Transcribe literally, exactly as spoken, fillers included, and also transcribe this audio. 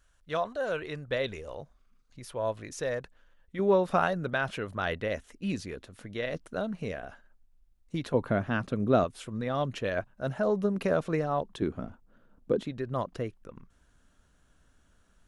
"Yonder in Belial," he suavely said, "you will find the matter of my death easier to forget than here." He took her hat and gloves from the armchair and held them carefully out to her, but she did not take them.